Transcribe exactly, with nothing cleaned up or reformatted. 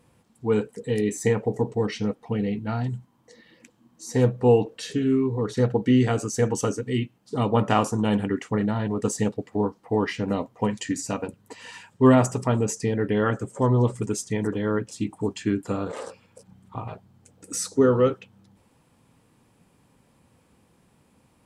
with a sample proportion of zero point eight nine. Sample two, or sample B, has a sample size of one thousand nine hundred twenty-nine with a sample proportion of zero point two seven. We're asked to find the standard error. The formula for the standard error, it's equal to the, uh, the square root